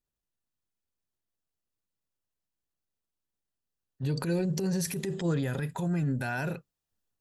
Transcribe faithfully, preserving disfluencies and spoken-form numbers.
Yo creo entonces que te podría recomendar